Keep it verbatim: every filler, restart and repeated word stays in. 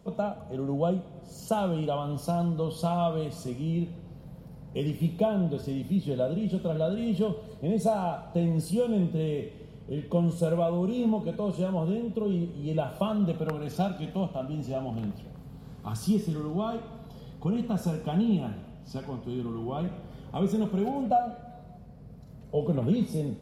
El Uruguay sabe ir avanzando, sabe seguir edificando ese edificio de ladrillo tras ladrillo, en esa tensión entre el conservadurismo que todos llevamos dentro y, y el afán de progresar que todos también llevamos dentro. Así es el Uruguay, con esta cercanía se ha construido el Uruguay. A veces nos preguntan, o que nos dicen,